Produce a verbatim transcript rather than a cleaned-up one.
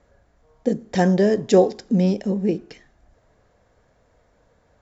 the thunder jolt me awake.